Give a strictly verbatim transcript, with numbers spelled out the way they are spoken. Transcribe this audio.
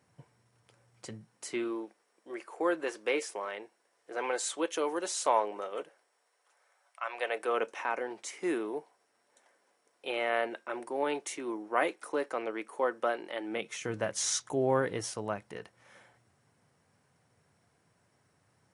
to, to record this bass line is I'm going to switch over to song mode. I'm going to go to pattern two, and I'm going to right click on the record button and make sure that score is selected.